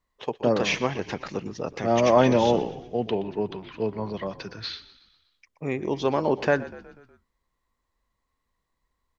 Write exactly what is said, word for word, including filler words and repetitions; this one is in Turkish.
Toplu Tabii. taşımayla takılır mı zaten Ha, küçük aynen o olsa? o da olur, o da olur. Ondan da rahat edersin. E, o zaman otel